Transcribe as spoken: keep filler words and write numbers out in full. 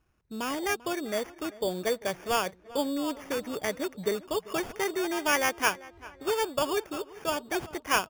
Malapur mess के पोंगल का स्वाद उम्मीद से भी अधिक दिल को खुश कर देने वाला था। यह बहुत ही स्वादिष्ट था।